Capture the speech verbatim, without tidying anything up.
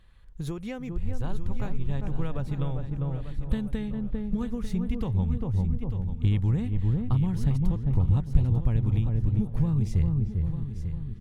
যদি আমি ভেজাল থকা হীৰা টুকুৰা বাছি লওঁ তেন্তে মই বৰ চিন্তিত হ'ম। এইবোৰে আমাৰ স্বাস্থ্যত প্ৰভাৱ পেলাব পাৰে বুলি মোক কোৱা হৈছে।